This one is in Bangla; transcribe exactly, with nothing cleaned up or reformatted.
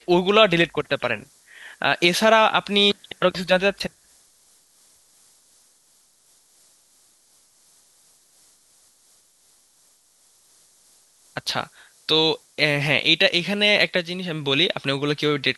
ওগুলো ডিলিট করতে পারেন। আহ, এছাড়া আপনি আরো কিছু জানতে চাচ্ছেন? আচ্ছা, তো আহ, হ্যাঁ, এইটা এখানে একটা জিনিস আমি বলি, আপনি ওগুলো কিভাবে